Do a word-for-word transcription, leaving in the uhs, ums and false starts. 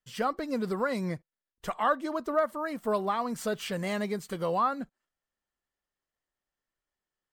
jumping into the ring to argue with the referee for allowing such shenanigans to go on.